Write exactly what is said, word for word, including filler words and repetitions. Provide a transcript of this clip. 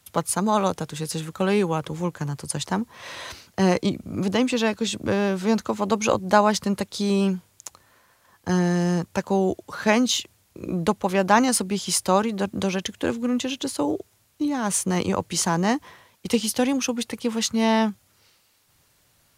wpadł samolot, a tu się coś wykoleiło, a tu wulkan, a tu coś tam. I wydaje mi się, że jakoś wyjątkowo dobrze oddałaś ten taki, taką chęć dopowiadania sobie historii do, do rzeczy, które w gruncie rzeczy są jasne i opisane. I te historie muszą być takie właśnie